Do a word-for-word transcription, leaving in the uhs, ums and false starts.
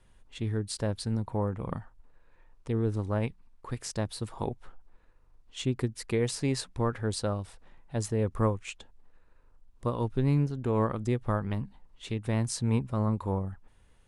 She heard steps in the corridor. They were the light, quick steps of hope. She could scarcely support herself as they approached. But opening the door of the apartment, she advanced to meet Valancourt.